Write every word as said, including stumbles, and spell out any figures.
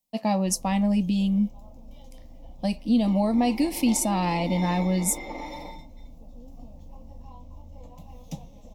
like I was finally being, like, you know, more of my goofy side, and I was